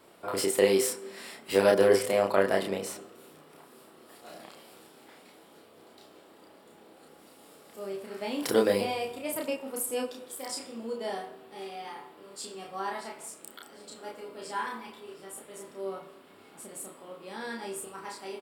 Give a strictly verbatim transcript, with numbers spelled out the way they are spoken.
com esses três jogadores que tenham qualidade imensa. Oi, tudo bem? Tudo bem. É, queria saber com você o que, que você acha que muda é, no time agora, já que a gente não vai ter o Cuéllar, né, que já se apresentou na seleção colombiana, e sem o Arrascaeta.